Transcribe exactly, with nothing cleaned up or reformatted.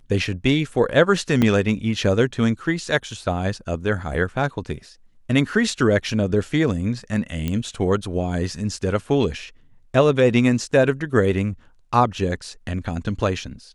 They should be forever stimulating each other to increase exercise of their higher faculties, an increased direction of their feelings and aims towards wise instead of foolish, elevating instead of degrading objects and contemplations.